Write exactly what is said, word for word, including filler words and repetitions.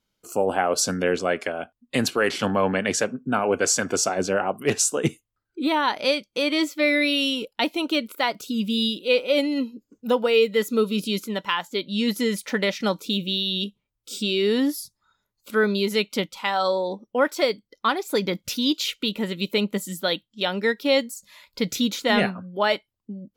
Full House, and there's like a inspirational moment, except not with a synthesizer, obviously. Yeah, it it is very, I think it's that T V, it, in the way this movie's used in the past, it uses traditional T V cues through music to tell, or to, honestly, to teach, because if you think this is like younger kids, to teach them yeah. what